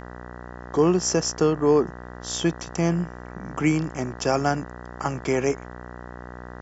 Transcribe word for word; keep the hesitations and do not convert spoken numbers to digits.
Gloucester Road, Swettenham Green and Jalan Anggerek.